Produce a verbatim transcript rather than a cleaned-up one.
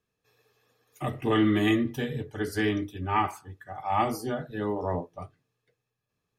Attualmente è presente in Africa, Asia e Europa.